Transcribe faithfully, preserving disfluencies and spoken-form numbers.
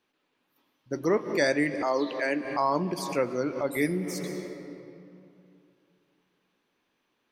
The group carried out an armed struggle against